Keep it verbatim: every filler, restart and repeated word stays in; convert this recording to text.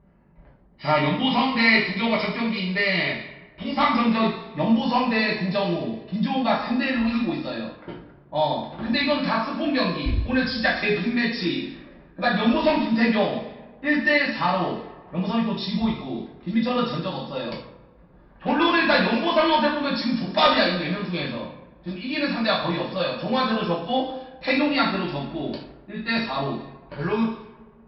자, 연보성 대 김정우가 첫 경기인데 통상전적 연보성 대 김정우. 김정우가 삼 대 일로 이기고 있어요. 어, 근데 이건 다 스폰 경기. 오늘 진짜 개빅 매치. 그 다음 연보성 김태경 일 대 사로 연보성이 또 지고 있고 김민철은 전적 없어요. 결론은 일단 연보성한테 보면 지금 족밥이야. 이 네 명 중에서 지금 이기는 상대가 거의 없어요. 정우한테도 졌고 태경이한테도 졌고 일 대 사로 결론은